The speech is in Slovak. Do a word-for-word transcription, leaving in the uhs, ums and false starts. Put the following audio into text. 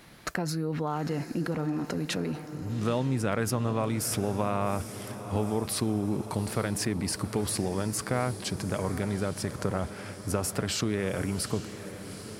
odkazujú vláde Igorovi Matovičovi. Veľmi zarezonovali slova hovorcu konferencie biskupov Slovenska, čo je teda organizácie, ktorá zastrešuje rímsko